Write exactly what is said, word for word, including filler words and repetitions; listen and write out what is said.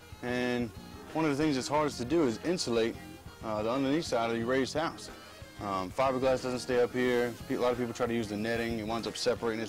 And one of the things that's hardest to do is insulate uh, the underneath side of your raised house. Um, fiberglass doesn't stay up here. A lot of people try to use the netting. It winds up separating